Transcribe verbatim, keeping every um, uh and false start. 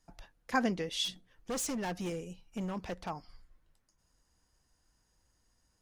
Cavendish, blessé la vieille, et non pas tant.